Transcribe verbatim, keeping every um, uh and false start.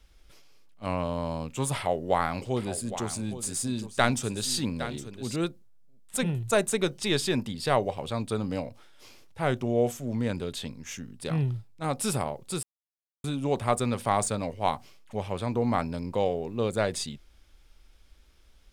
呃，就是好玩，或者是就是只是单纯的性而已。我觉得这在这个界限底下，我好像真的没有太多负面的情绪。这样，嗯、那至少至少是如果它真的发生的话，我好像都蛮能够乐在其中。